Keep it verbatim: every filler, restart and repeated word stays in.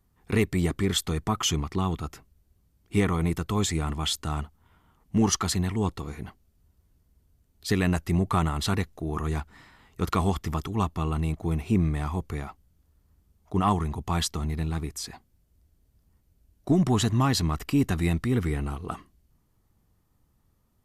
Repi ja pirstoi paksuimmat lautat, hieroi niitä toisiaan vastaan, murskasi ne luotoihin. Se lennätti mukanaan sadekuuroja, jotka hohtivat ulapalla niin kuin himmeä hopea, kun aurinko paistoi niiden lävitse. Kumpuiset maisemat kiitävien pilvien alla.